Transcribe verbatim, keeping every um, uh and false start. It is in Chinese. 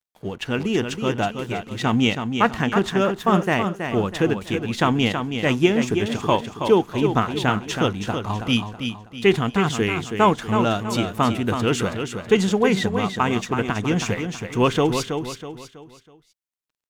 火车列车的铁皮上面，把坦克车放在火车的铁皮上面，在淹水的时候就可以马上撤离到高地。这场大水造成了解放军的折损，这就是为什么八月初的大淹水着手。